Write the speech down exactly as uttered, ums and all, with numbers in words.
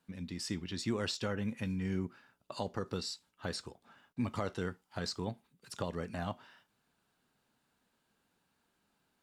in D C, which is you are starting a new all-purpose high school, MacArthur High School, it's called right now.